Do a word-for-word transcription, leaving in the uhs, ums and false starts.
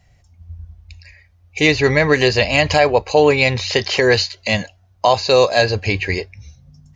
He is remembered as an anti-Walpolean satirist and also as a patriot.